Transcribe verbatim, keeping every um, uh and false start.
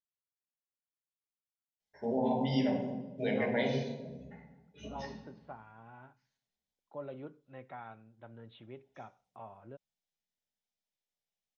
โอ้ฮอบบี้แบบเหมือนกัเรานไหมเราศึกษากลยุทธ์ในการดำเนินชีวิตกับเอ่อเรื่อง